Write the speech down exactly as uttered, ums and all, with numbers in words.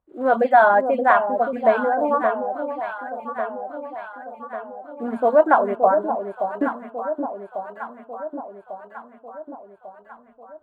Nhưng mà bây giờ trên rạp không còn cái đấy nữa đúng không? Ừ, số web lậu thì còn.